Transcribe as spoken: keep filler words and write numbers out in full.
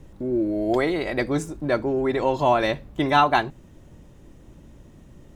โอ้ยเดี๋ยวกูเดี๋ยวกูวิดีโอคอลเลยกินข้าวกัน